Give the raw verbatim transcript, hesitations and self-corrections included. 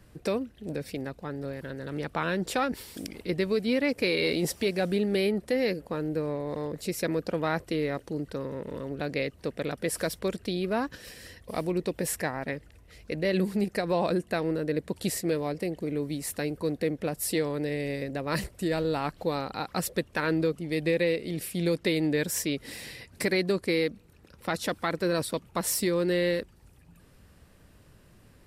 fin da quando era nella mia pancia, e devo dire che inspiegabilmente quando ci siamo trovati appunto a un laghetto per la pesca sportiva ha voluto pescare, ed è l'unica volta, una delle pochissime volte in cui l'ho vista in contemplazione davanti all'acqua, aspettando di vedere il filo tendersi. Credo che faccia parte della sua passione